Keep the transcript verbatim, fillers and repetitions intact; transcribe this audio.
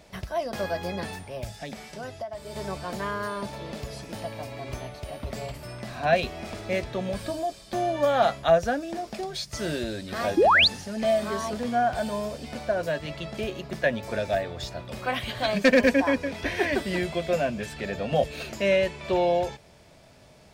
高い音が出なくて、はい、どうやったら出るのかなっていうのを知りたかったのがきっかけです。はい、えっともともとはあざみの教室に通ってたんですよね。はい、で、はい、それがあの生田ができて生田にくら替えをしたと。くら替えしましたいうことなんですけれども、えっと